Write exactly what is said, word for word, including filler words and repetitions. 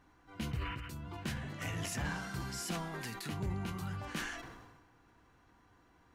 Elsa sans détour.